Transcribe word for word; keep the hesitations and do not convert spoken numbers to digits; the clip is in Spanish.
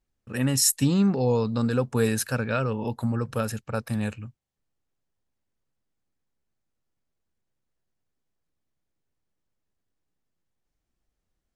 ¿En Steam o dónde lo puede descargar o, o cómo lo puede hacer para tenerlo?